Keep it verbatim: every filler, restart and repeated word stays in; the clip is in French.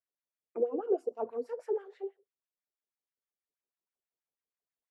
Mais non, mais c'est pas comme ça que ça marche.